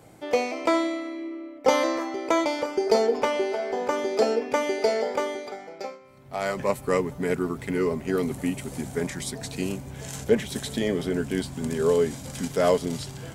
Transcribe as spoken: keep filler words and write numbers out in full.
Hi, I'm Buff Grubb with Mad River Canoe. I'm here on the beach with the Adventure sixteen. Adventure sixteen was introduced in the early two thousands